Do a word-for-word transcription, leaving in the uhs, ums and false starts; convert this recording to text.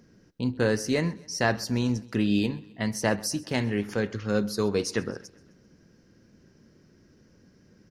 In Persian, sabz means green, and sabzi can refer to herbs or vegetables.